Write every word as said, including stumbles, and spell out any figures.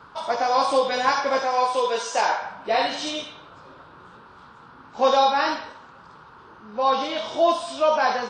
و تواصوا بالحق و تواصوا بالصبر. یعنی چی؟ خداوند واژه خسر را بعد از